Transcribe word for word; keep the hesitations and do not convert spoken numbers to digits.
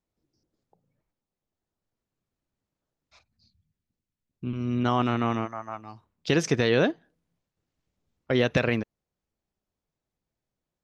No, no, no, no, no, no, no. ¿Quieres que te ayude? O ya te rinde.